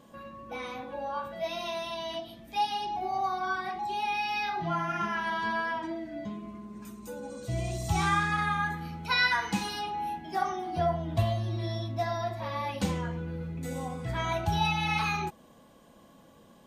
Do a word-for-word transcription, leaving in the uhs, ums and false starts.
带我飞，飞过绝望，不去想它们拥有美丽的太阳。我看见。